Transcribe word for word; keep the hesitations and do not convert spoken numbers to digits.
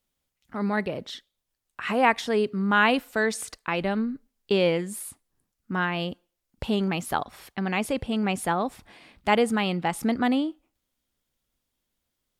or mortgage, I actually, my first item is my paying myself. And when I say paying myself, that is my investment money